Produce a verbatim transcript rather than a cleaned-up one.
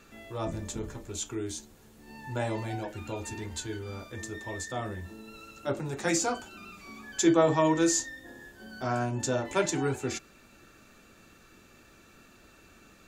rather than to a couple of screws may or may not be bolted into, uh, into the polystyrene. Open the case up, two bow holders and uh, plenty of room for a